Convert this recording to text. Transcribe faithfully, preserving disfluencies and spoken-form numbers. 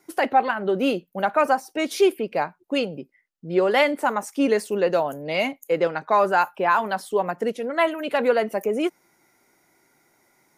stai parlando di una cosa specifica, quindi violenza maschile sulle donne, ed è una cosa che ha una sua matrice, non è l'unica violenza che esiste,